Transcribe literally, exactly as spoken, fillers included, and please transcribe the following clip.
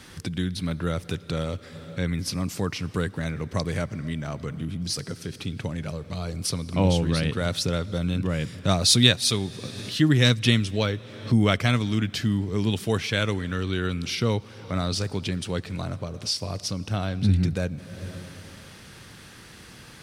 The dudes in my draft that, uh, I mean, it's an unfortunate break. Granted, it'll probably happen to me now, but he was like a fifteen dollars, twenty dollars buy in some of the most oh, recent right. drafts that I've been in. Right. Uh, so, yeah, so here we have James White, who I kind of alluded to a little foreshadowing earlier in the show when I was like, well, James White can line up out of the slot sometimes, mm-hmm. and he did that